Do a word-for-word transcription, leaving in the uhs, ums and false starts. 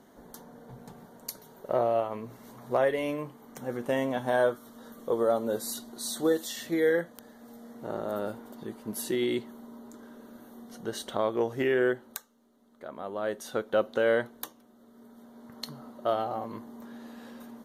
um, lighting, everything I have over on this switch here. Uh, as you can see, it's this toggle here. Got my lights hooked up there. Um,